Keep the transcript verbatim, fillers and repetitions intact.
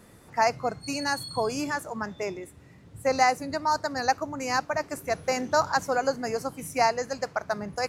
de cortinas, cobijas o manteles. Se le hace un llamado también a la comunidad para que esté atento a solo a los medios oficiales del departamento de